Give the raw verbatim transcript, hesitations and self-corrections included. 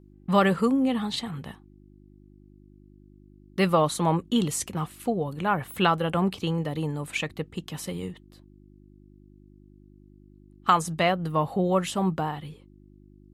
Var det hunger han kände? Det var som om ilskna fåglar fladdrade omkring där inne och försökte picka sig ut. Hans bädd var hård som berg.